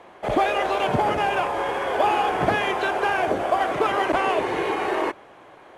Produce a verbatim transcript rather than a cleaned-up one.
Whalers on a tornado! Oh, Page and Nash are clearing house!